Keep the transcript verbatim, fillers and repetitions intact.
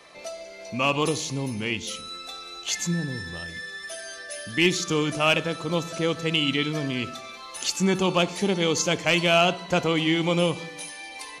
幻の名手、狐の舞。美酒と歌われたこの酒を手に入れるのに、狐と化け比べをした甲斐があったというもの。